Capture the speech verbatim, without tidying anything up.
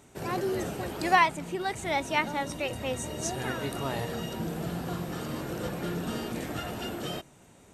You guys, if he looks at us, you have to have straight faces. Be quiet.